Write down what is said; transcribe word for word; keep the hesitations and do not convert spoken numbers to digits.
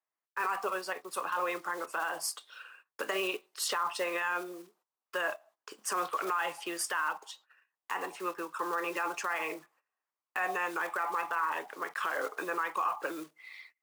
and I thought it was like some sort of Halloween prank at first, but then he shouting um, that someone's got a knife, he was stabbed, and then a few more people come running down the train, and then I grabbed my bag and my coat, and then I got up and